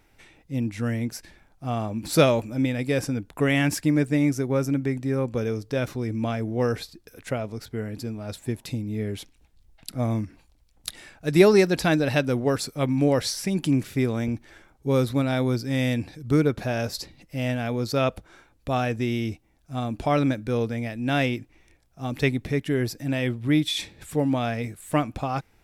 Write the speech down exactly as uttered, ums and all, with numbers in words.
in drinks. Um, so, I mean, I guess in the grand scheme of things, it wasn't a big deal, but it was definitely my worst travel experience in the last fifteen years. Um, the only other time that I had the worst, a more sinking feeling was when I was in Budapest and I was up by the um, Parliament building at night, um, taking pictures, and I reached for my front pocket